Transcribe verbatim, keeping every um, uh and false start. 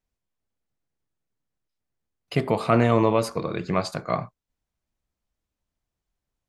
結構羽を伸ばすことができましたか？